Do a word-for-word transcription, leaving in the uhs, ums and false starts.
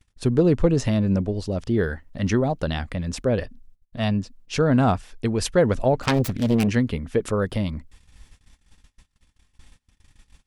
So Billy put his hand in the bull's left ear and drew out the napkin and spread it. And, sure enough, it was spread with all kinds of eating and drinking fit for a king.